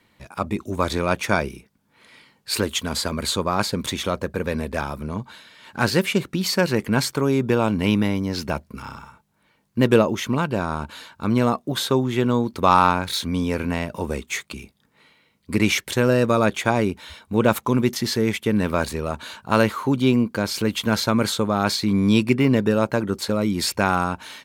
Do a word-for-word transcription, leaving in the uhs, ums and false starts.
aby uvařila čaj. Slečna Summersová sem přišla teprve nedávno a ze všech písařek na stroji byla nejméně zdatná. Nebyla už mladá a měla usouženou tvář mírné ovečky. Když přelévala čaj, voda v konvici se ještě nevařila, ale chudinka slečna Summersová si nikdy nebyla tak docela jistá,